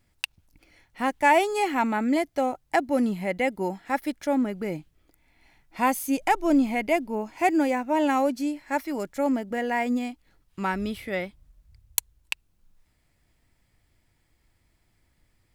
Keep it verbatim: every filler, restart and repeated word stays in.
Ha kae nye ha mamlɛtɔ Ebony Hedego hafi trɔ megbe? Ha si Ebony Hedego henɔ Yaʋalawo dzi hafi wòtrɔ megbe lae nye Mamihwɛ.